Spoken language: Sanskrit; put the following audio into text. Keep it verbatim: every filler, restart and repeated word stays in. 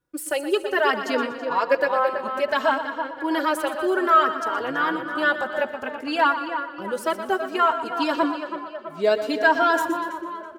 संयुक्तराज्यम् आगतवान् इत्यतः पुनः सम्पूर्णा चालनानुज्ञापत्रप्रक्रिया अनुसर्तव्या इति अहं व्यथितः अस्मि।